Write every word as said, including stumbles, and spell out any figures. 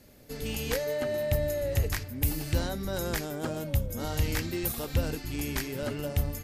من زمان ما عندي خبرك هلا